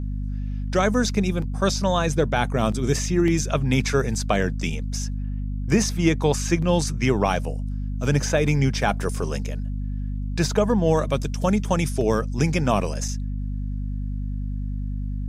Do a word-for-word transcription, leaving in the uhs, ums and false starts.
Drivers can even personalize their backgrounds with a series of nature-inspired themes. This vehicle signals the arrival of an exciting new chapter for Lincoln. Discover more about the twenty twenty-four Lincoln Nautilus